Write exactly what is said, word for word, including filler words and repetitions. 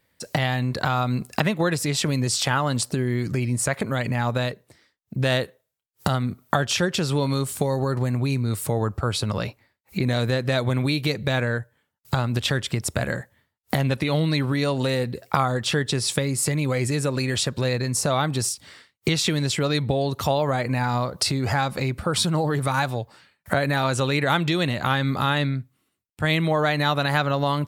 And um, I think we're just issuing this challenge through Leading Second right now that that um, our churches will move forward when we move forward personally. You know, that that when we get better, um, the church gets better. And that the only real lid our churches face anyways is a leadership lid. And so I'm just issuing this really bold call right now to have a personal revival right now as a leader. I'm doing it. I'm I'm praying more right now than I have in a long